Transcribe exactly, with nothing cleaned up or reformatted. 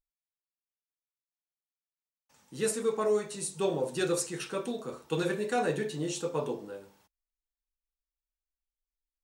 Если вы пороетесь дома в дедовских шкатулках, то наверняка найдете нечто подобное.